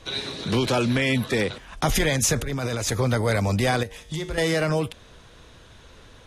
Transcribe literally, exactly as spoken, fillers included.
brutalmente. A Firenze, prima della seconda guerra mondiale, gli ebrei erano oltre